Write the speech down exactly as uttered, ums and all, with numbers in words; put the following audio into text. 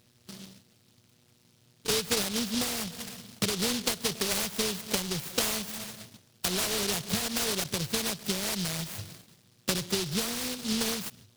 Es la misma pregunta que te haces cuando estás al lado de la cama de la persona que amas, pero que ya no